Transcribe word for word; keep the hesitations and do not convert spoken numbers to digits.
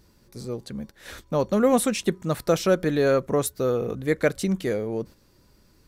The Ultimate. Ну, вот. Но в любом случае, типа, на фотошопили просто две картинки, вот.